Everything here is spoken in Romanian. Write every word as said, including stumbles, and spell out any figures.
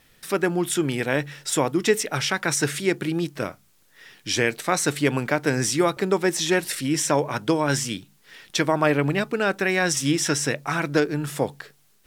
jertfă de mulțumire să o aduceți așa ca să fie primită. Jertfa să fie mâncată în ziua când o veți jertfi sau a doua zi. Ce va mai rămânea până a treia zi să se ardă în foc.